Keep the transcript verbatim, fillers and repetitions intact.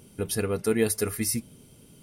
el Observatorio Astrofísico